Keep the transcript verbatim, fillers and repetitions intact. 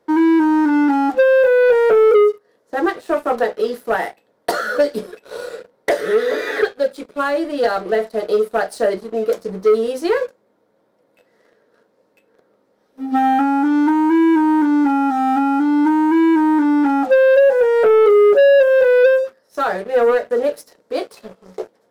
So make sure from that E flat that you, that you play the um, left hand E flat so that you can get to the D easier. So now we're at the next bit.